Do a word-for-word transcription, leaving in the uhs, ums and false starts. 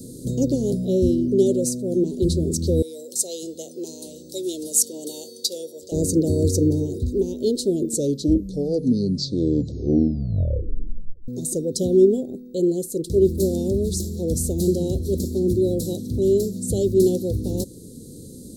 I got a notice from my insurance carrier saying that my premium was going up to over one thousand dollars a month. My insurance agent called me and said, oh. I said, well, tell me more. In less than twenty-four hours, I was signed up with the Farm Bureau Health Plan, saving over five